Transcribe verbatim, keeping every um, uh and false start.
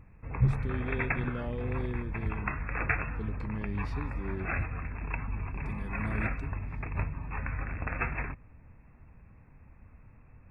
estoy de, del lado de, de, de lo que me dices, de, de tener un hábito.